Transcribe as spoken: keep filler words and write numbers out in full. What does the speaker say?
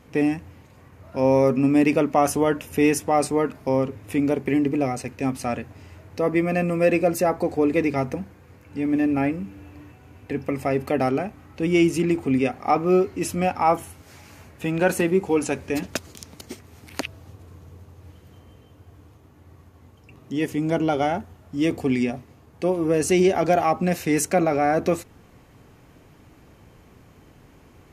सकते हैं और न्यूमेरिकल पासवर्ड, फेस पासवर्ड और फिंगरप्रिंट भी लगा सकते हैं आप सारे। तो अभी मैंने न्यूमेरिकल से आपको खोल के दिखाता हूँ। ये मैंने नाइन ट्रिपल फाइव का डाला है तो ये इजीली खुल गया। अब इसमें आप फिंगर से भी खोल सकते हैं। ये फिंगर लगाया, ये खुल गया। तो वैसे ही अगर आपने फेस का लगाया तो